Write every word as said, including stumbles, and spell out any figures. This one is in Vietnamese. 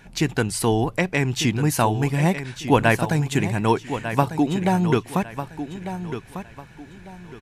trên tần số ép em chín mươi sáu mê ga héc của Đài Phát thanh Truyền hình Hà Nội và cũng đang được phát